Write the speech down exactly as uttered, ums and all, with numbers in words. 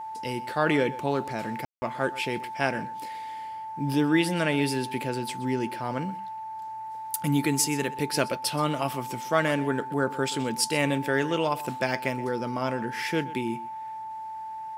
a cardioid polar pattern, kind of a heart-shaped pattern. The reason that I use it is because it's really common. And you can see that it picks up a ton off of the front end where, where a person would stand and very little off the back end where the monitor should be.